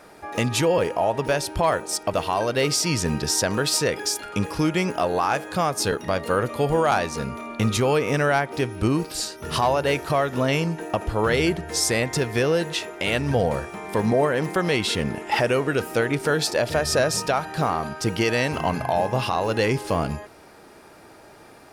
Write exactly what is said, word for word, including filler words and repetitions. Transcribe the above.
Enjoy all the best parts of the holiday season December sixth, including a live concert by Vertical Horizon. Enjoy interactive booths, holiday card lane, a parade, Santa Village, and more. For more information, head over to thirty-first F S S dot com to get in on all the holiday fun.